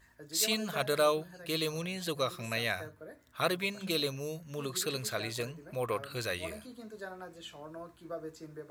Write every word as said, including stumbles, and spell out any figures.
चीन हादोराव गेलेमुनि जौगाखांनाया हार्बिन गेलेमु मुलुगसोलोंसालिजों मदद होजायो।